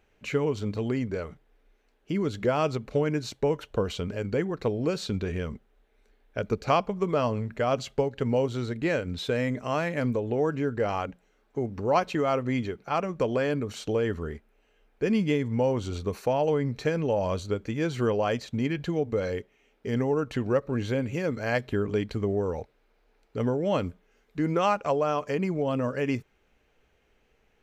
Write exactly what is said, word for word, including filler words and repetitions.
chosen to lead them. He was God's appointed spokesperson, and they were to listen to him. At the top of the mountain, God spoke to Moses again, saying, I am the Lord your God, who brought you out of Egypt, out of the land of slavery. Then he gave Moses the following ten laws that the Israelites needed to obey in order to represent him accurately to the world. Number one, do not allow anyone or anything